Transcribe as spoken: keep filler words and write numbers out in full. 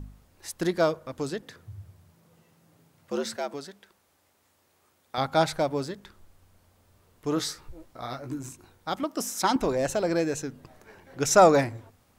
स्त्री का अपोजिट, पुरुष का अपोजिट, आकाश का अपोजिट, पुरुष। आप लोग तो शांत हो गए, ऐसा लग रहा है जैसे गुस्सा हो गए हैं।